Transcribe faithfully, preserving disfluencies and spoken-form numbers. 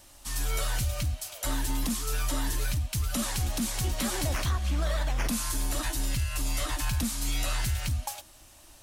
Becoming as popular as